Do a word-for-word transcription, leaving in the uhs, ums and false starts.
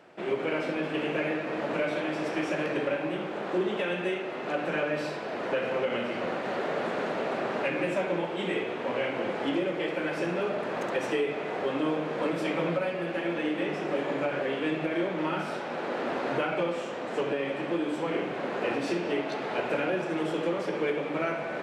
y operaciones digitales, operaciones especiales de branding únicamente a través del programático. Empresa como I B E, por ejemplo. I B E lo que están haciendo es que cuando, cuando se compra inventario de I B E, se puede comprar el inventario más datos sobre el tipo de usuario. Es decir, que a través de nosotros se puede comprar